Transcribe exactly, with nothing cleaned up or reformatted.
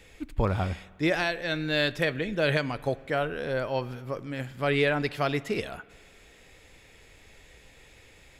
på det här? Det är en eh, tävling där hemmakockar eh, av med varierande kvalitet